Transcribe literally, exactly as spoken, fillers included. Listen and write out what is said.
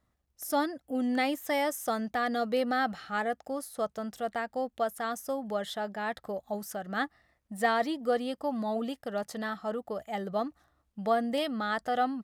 सन् उन्नाइस सय सन्तानब्बेमा भारतको स्वतन्त्रताको पचासौँ वर्षगाँठको अवसरमा जारी गरिएको मौलिक रचनाहरूको एल्बम वन्दे मातरम्